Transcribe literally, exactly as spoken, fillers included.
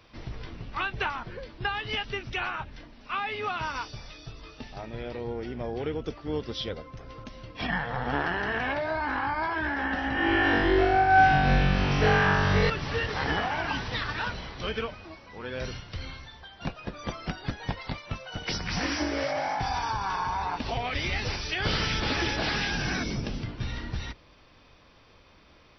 あんた何やってんすか。愛はあの野郎今俺ごと食おうとしやがった。どいてろ、俺がやる。